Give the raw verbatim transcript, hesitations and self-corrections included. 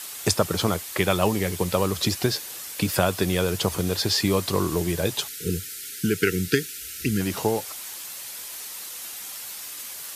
esta persona, que era la única que contaba los chistes, quizá tenía derecho a ofenderse si otro lo hubiera hecho. Bueno, le pregunté y me dijo